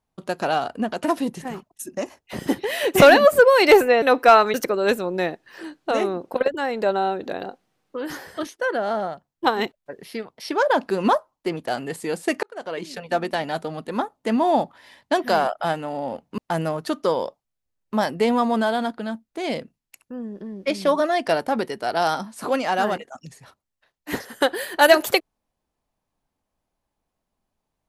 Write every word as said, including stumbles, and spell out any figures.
だから、なんか食べてたんではい。すね。それもすごいですね。のか、みってことですもんね。うね。ん。来れないんだな、みたいな。そそしたら、はい。し、しばらく待ってみたんですよ。せっかくだから一緒に食べたいなと思って待っても、なんはい。か、あの、あの、ちょっと、まあ、電話も鳴らなくなって、うんうんうで、しょうん。がないから食べてたら、そこに現はい。れたんですよ。あ、でも来て